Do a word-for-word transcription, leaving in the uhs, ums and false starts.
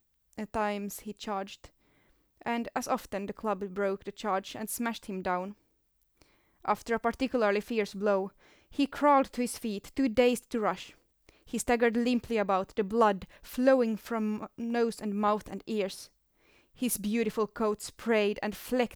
At times he charged, and as often the club broke the charge and smashed him down. After a particularly fierce blow, he crawled to his feet, too dazed to rush. He staggered limply about, the blood flowing from nose and mouth and ears. His beautiful coat sprayed and flecked